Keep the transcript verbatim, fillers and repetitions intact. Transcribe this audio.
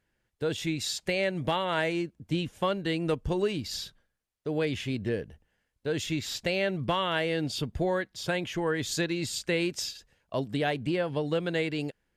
Does she stand by defunding the police the way she did? Does she stand by and support sanctuary cities, states, uh, the idea of eliminating